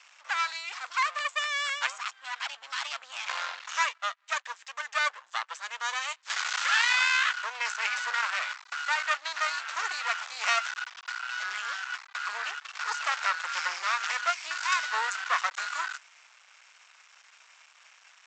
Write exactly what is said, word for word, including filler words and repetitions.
ताली वापस और साथ में हमारी बीमारियां भी हैं। हाय, क्या कंफर्टेबल डॉग वापस आने वाला है? तुमने सही सुना है, राइडर ने नई घोड़ी रखी है। नई घोड़ी? उसका कंफर्टेबल नाम है बेकी एंड बहुत ही खूब